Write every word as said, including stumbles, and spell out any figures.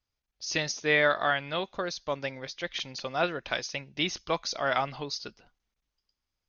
Since there are no corresponding restrictions on advertising, these blocks are unhosted.